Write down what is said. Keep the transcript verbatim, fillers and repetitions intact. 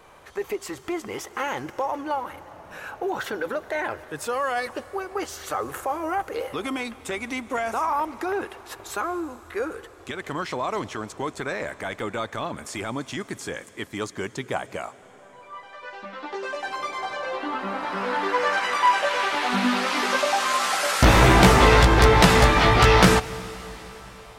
that fits as business and bottom line. Oh, I shouldn't have looked down. It's all right. We're, we're so far up here. Look at me. Take a deep breath. No, I'm good. So good. Get a commercial auto insurance quote today at geico dot com and see how much you could save. It feels good to Geico.